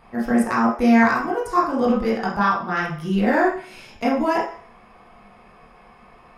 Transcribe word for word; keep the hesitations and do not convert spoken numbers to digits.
photographers out there, I want to talk a little bit about my gear and what